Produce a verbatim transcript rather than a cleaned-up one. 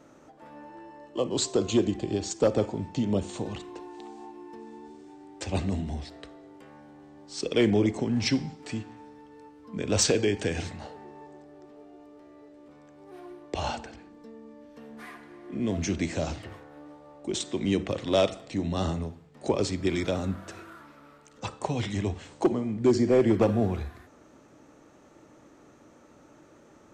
La nostalgia di te è stata continua e forte. Tra non molto saremo ricongiunti nella sede eterna. Padre, non giudicarlo, questo mio parlarti umano, quasi delirante. Accoglilo come un desiderio d'amore.